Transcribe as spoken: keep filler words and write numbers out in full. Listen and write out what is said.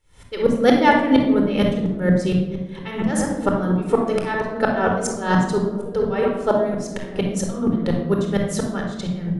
It was late afternoon when they entered the Mersey, and dusk had fallen before the captain got out his glass to look at the white fluttering speck in his own window, which meant so much to him.